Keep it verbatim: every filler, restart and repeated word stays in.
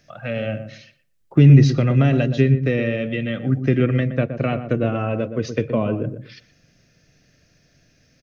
Eh, quindi secondo me la gente viene ulteriormente attratta da, da queste cose.